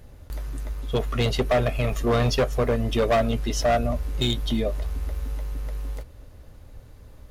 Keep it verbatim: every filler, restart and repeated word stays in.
Sus principales influencias fueron Giovanni Pisano y Giotto.